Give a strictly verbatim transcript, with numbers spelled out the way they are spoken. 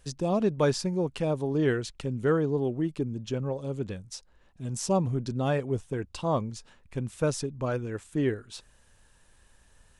is dotted by single cavaliers can very little weaken the general evidence, and some who deny it with their tongues confess it by their fears.